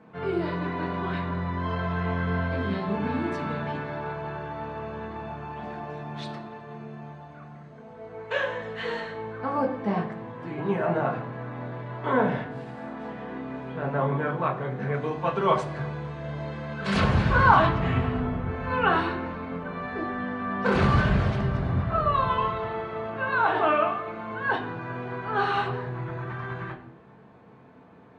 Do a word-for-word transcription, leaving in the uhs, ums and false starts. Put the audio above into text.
Et elle n'a pas de moyens. Et я люблю тебя, Пит. Что? Вот так. Ты не она. Она умерла, когда я был подростком.